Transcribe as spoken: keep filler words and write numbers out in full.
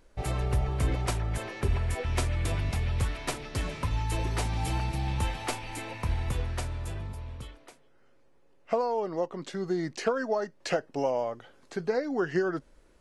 Hello and welcome to the Terry White Tech Blog. Today we're here to